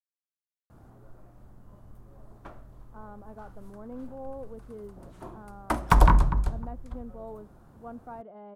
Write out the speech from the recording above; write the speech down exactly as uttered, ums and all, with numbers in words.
Um, I got the morning bowl, which is um, a Mexican bowl with one fried egg.